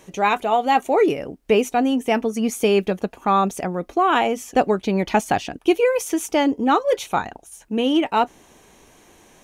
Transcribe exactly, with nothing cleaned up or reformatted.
draft all of that for you based on the examples you saved of the prompts and replies that worked in your test session. Give your assistant knowledge files made up